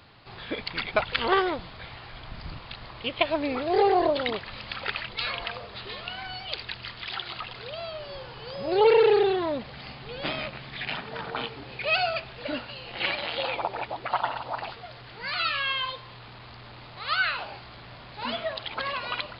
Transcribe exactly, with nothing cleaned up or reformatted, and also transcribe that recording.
Kita kami.